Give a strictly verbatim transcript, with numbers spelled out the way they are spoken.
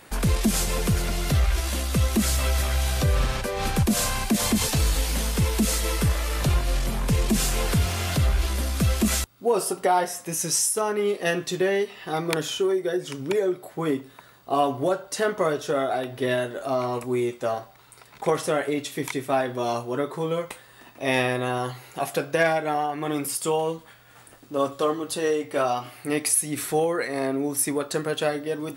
What's up guys, this is Sunny and today I'm gonna show you guys real quick uh, what temperature I get uh, with uh, Corsair H fifty-five uh, water cooler, and uh, after that uh, I'm gonna install the Thermaltake uh, X C four and we'll see what temperature I get with